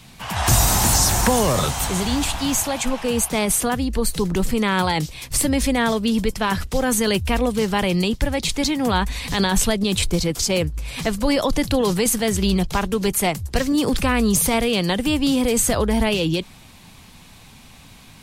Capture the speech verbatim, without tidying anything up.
Sport. Zlínští sledge-hokejisté slaví postup do finále. V semifinálových bitvách porazili Karlovy Vary nejprve čtyři nula a následně čtyři tři. V boji o titul vyzve Zlín Pardubice. První utkání série na dvě výhry se odehraje